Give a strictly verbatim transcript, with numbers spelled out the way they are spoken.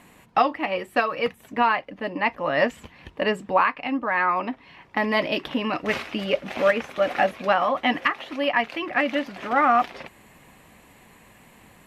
Okay, so it's got the necklace that is black and brown, and then it came with the bracelet as well. And actually, I think I just dropped